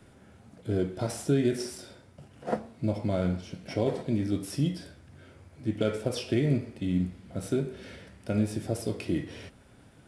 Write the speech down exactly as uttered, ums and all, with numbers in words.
äh, Paste jetzt nochmal schaut, wenn die so zieht, die bleibt fast stehen, die Masse, dann ist sie fast okay.